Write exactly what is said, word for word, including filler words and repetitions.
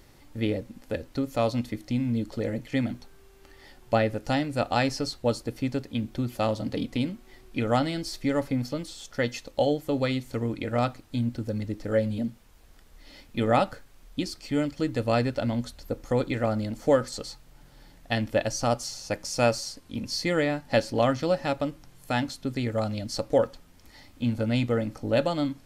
via the two thousand fifteen nuclear agreement. By the time the ISIS was defeated in two thousand eighteen, Iranian sphere of influence stretched all the way through Iraq into the Mediterranean. Iraq is currently divided amongst the pro-Iranian forces, and the Assad's success in Syria has largely happened thanks to the Iranian support. In the neighboring Lebanon,